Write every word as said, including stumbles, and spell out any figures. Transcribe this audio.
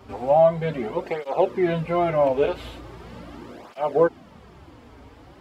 A long video. Okay, I hope you enjoyed all this. I've worked